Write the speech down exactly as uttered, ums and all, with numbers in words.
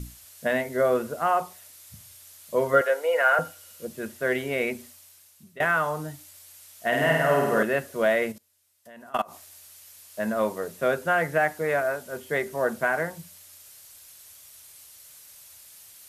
Then it goes up over to Minas, which is thirty-eight, down, and then over this way, and up, and over. So it's not exactly a, a straightforward pattern.